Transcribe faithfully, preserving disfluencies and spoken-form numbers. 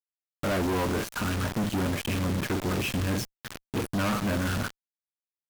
but I will this time. I think you understand what interpolation is. If not, then uh,